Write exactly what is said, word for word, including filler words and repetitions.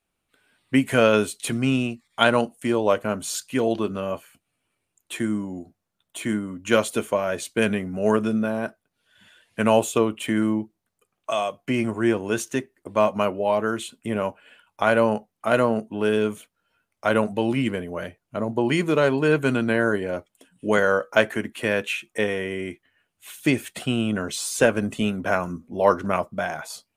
Because to me, I don't feel like I'm skilled enough to to justify spending more than that, and also to uh, being realistic about my waters. You know, I don't I don't live, I don't believe anyway. I don't believe that I live in an area where I could catch a fifteen or seventeen pound largemouth bass.